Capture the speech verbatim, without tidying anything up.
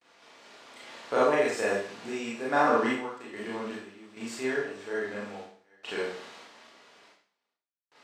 But like I said, the, the amount of rework that you're doing to the U Vs here is very minimal compared to